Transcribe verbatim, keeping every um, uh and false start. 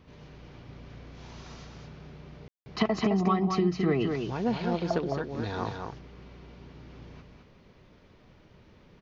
Testing one, two, three. Why the hell does it work now?